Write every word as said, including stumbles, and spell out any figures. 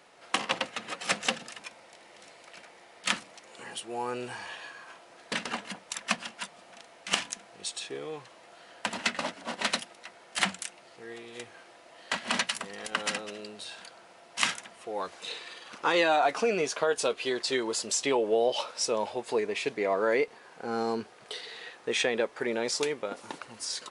There's one. There's two. Three. And four. I, uh, I cleaned these carts up here too with some steel wool, so hopefully they should be alright. Um, they shined up pretty nicely, but let's